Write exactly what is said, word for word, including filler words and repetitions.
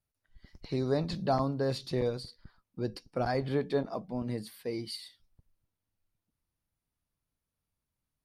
He went down the stairs with pride written upon his face.